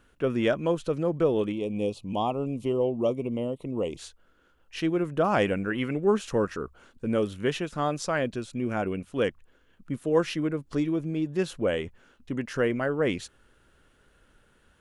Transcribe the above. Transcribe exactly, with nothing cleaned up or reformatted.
of the utmost of nobility in this modern, virile, rugged American race, she would have died under even worse torture than those vicious Han scientists knew how to inflict, before she would have pleaded with me this way to betray my race.